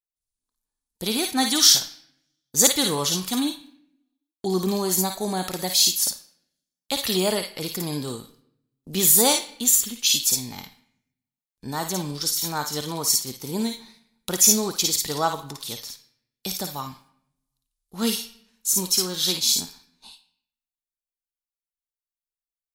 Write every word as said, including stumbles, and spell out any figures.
«Привет, Надюша! За пироженками?» — улыбнулась знакомая продавщица. «Эклеры рекомендую. Безе исключительное». Надя мужественно отвернулась от витрины, протянула через прилавок букет. «Это вам». «Ой!» — смутилась женщина.